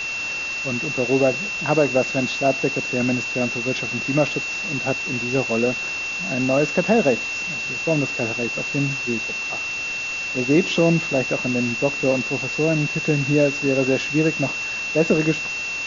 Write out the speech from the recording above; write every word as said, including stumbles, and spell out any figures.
Und unter Robert Habeck war Sven Staatssekretär im Ministerium für Wirtschaft und Klimaschutz und hat in dieser Rolle ein neues Kartellrecht, die Reform des Kartellrechts auf den Weg gebracht. Ihr seht schon, vielleicht auch in den Doktor- und Professorentiteln hier, es wäre sehr schwierig, noch bessere Gespräche